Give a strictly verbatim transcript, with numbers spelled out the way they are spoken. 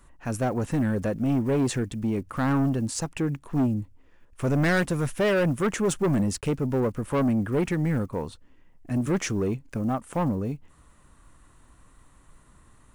has that within her that may raise her to be a crowned and sceptred queen, for the merit of a fair and virtuous woman is capable of performing greater miracles, and virtually, though not formally,